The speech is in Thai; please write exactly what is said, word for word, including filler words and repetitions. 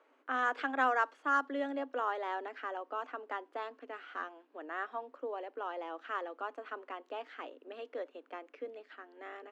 อ่าทางเรารับทราบเรื่องเรียบร้อยแล้วนะคะแล้วก็ทำการแจ้งไปทางหัวหน้าห้องครัวเรียบร้อยแล้วค่ะแล้วก็จะทำการแก้ไขไม่ให้เกิดเหตุการณ์ขึ้นในครั้งหน้านะคะ